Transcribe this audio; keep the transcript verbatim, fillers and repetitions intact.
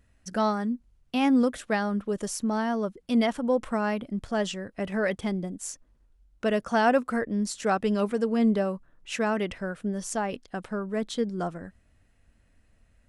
was gone, Anne looked round with a smile of ineffable pride and pleasure at her attendants, but a cloud of curtains dropping over the window shrouded her from the sight of her wretched lover.